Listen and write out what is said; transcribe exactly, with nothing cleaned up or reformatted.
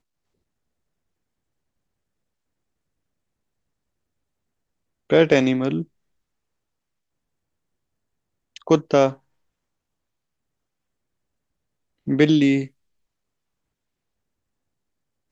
Pet animal. कुत्ता। बिल्ली।